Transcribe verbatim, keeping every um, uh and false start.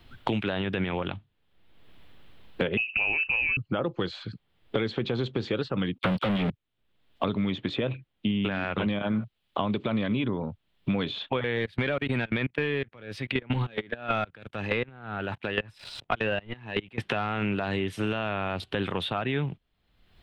cumpleaños de mi abuela. Eh, claro, pues tres fechas especiales ameritan también algo muy especial. ¿Y claro. planean, a dónde planean ir o cómo es? Pues mira, originalmente parece que íbamos a ir a Cartagena, a las playas aledañas ahí que están las islas del Rosario.